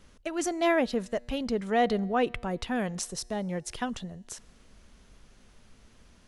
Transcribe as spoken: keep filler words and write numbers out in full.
It was a narrative that painted red and white by turns the Spaniard's countenance.